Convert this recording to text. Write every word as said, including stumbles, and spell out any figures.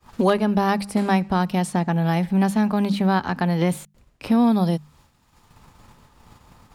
Welcome back to my podcast あかねライフ。皆さんこんにちは、あかねです。今日ので